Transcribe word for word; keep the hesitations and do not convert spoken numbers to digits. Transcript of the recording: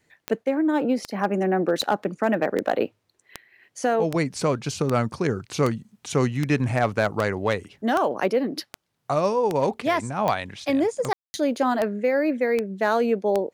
but they're not used to having their numbers up in front of everybody. So, oh, wait, so just so that I'm clear, so so you didn't have that right away? No, I didn't. Oh, okay. Yes. Now I understand. And this is okay. Actually, John, a very, very valuable